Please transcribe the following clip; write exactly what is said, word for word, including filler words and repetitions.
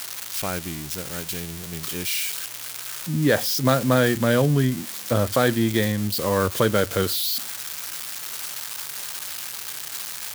five E. Is that right, Jamie? I mean, ish. Yes, my my my only uh, five E games are play by posts.